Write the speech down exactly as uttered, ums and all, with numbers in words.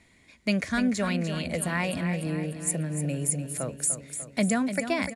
Then come join me as I interview some amazing folks. And don't forget,